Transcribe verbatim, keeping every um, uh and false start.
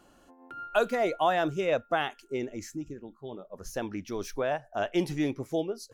Okay, I am here back in a sneaky little corner of Assembly George Square, uh, interviewing performers